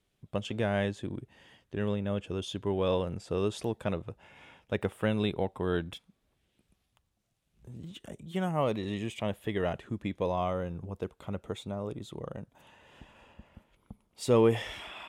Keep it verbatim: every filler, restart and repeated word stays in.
a bunch of guys who didn't really know each other super well, and so there's still kind of a, like a friendly, awkward. You know how it is. You're just trying to figure out who people are and what their kind of personalities were, and so